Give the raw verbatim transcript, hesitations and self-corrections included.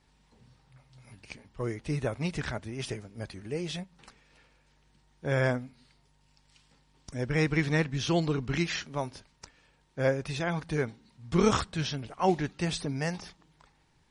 Ik projecteer dat niet, ik ga het eerst even met u lezen. Uh, de Hebreeënbrief is een hele bijzondere brief, want uh, het is eigenlijk de brug tussen het Oude Testament